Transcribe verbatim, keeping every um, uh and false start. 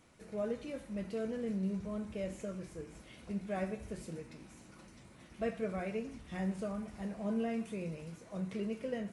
The quality of maternal and newborn care services in private facilities by providing hands-on and online trainings on clinical and